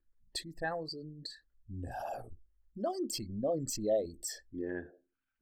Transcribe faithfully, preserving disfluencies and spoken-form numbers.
two thousand? No. nineteen ninety-eight. Yeah.